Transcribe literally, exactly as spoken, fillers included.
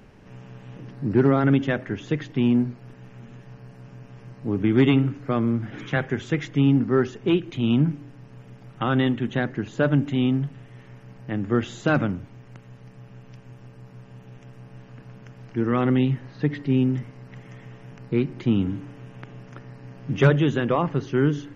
Deuteronomy chapter sixteen. We'll be reading from chapter sixteen, verse eighteen, on into chapter seventeen and verse seven. Deuteronomy sixteen, eighteen. Judges and officers